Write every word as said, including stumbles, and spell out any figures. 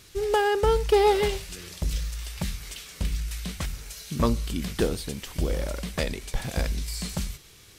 My monkey. Monkey doesn't wear any pants.